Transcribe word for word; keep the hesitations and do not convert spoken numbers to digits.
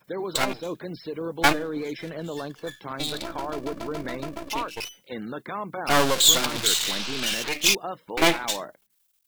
There was also considerable variation in the length of time the car would remain parked in the compound, from under twenty minutes to a full hour.